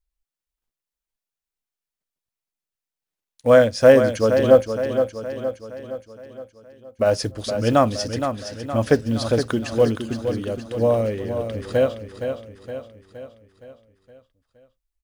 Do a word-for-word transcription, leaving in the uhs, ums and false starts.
Ouais, ça aide, tu vois, déjà, tu vois, déjà, tu vois, déjà, tu vois, déjà, tu vois, déjà, tu vois, déjà. Bah, c'est pour ça. Mais non, mais c'était. Mais en fait, ne serait-ce que, tu vois, le truc, il y a toi et euh, ton frère, ton frère, ton frère, ton frère, ton frère, ton frère.